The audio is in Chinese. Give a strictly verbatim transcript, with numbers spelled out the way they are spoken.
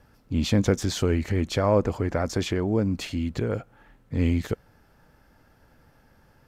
你现在之所以可以骄傲的回答这些问题的那一个